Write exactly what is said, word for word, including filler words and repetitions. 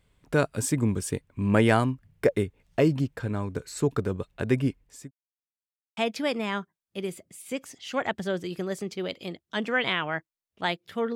ꯇ ꯑꯁꯤꯒꯨꯝꯕꯁꯦ ꯃꯌꯥꯝ ꯀꯛꯑꯦ ꯑꯩꯒꯤ ꯈꯅꯥꯎꯗ ꯁꯣꯛꯀꯗꯕ ꯑꯗꯒꯤ Head to it now. It is six short episodes that you can listen to it in under an hour, like totally